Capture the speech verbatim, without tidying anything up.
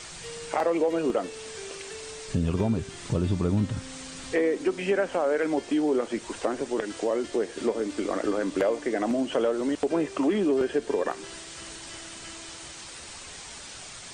Harold Gómez Durán. Señor Gómez, ¿cuál es su pregunta? Eh, yo quisiera saber el motivo y las circunstancias por el cual pues los, emple los empleados que ganamos un salario mínimo somos excluidos de ese programa.